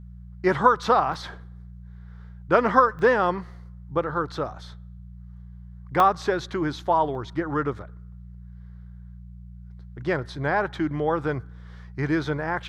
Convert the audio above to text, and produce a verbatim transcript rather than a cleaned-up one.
it hurts us. Doesn't hurt them, but it hurts us. God says to his followers, get rid of it. Again, it's an attitude more than it is an action.